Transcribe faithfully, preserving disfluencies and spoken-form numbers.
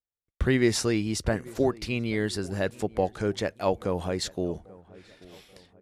Previously, he spent fourteen years as the head football coach at Elko High School.